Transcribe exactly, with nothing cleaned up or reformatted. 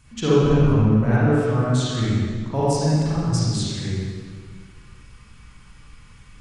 Children on rather fine street called Saint Thomas's Street.